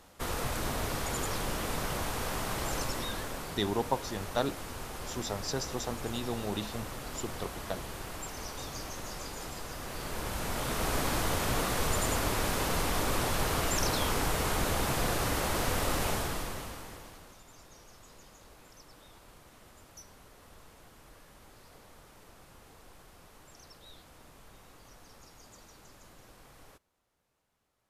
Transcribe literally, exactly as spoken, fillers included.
De Europa Occidental, sus ancestros han tenido un origen subtropical.